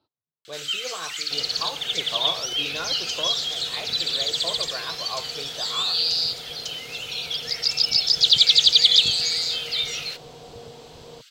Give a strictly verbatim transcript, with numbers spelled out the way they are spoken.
When Hiroshi is hospital, Lina took an accurate photograph of his arm.